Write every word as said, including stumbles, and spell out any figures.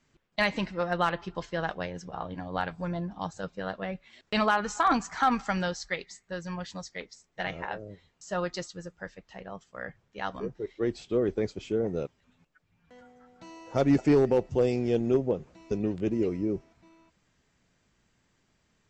And I think a lot of people feel that way as well. You know, a lot of women also feel that way. And a lot of the songs come from those scrapes, those emotional scrapes that I have. Uh, so it just was a perfect title for the album. Perfect. Great story. Thanks for sharing that. How do you feel about playing your new one, the new video, You?